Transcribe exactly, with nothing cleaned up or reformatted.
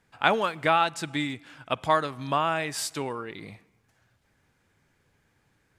I want God to be a part of my story.